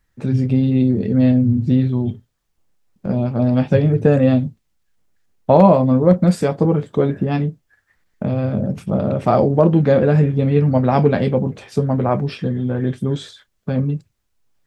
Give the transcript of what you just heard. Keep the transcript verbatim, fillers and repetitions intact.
تريزيجيه، إمام، زيزو. آه، محتاجين إيه تاني يعني؟ اه انا بقول لك نفسي يعتبر الكواليتي يعني. آه ف... ف... وبرضه جا... الاهلي الجماهير هم بيلعبوا لعيبه برضه، تحس هم ما بيلعبوش لل... للفلوس، فاهمني؟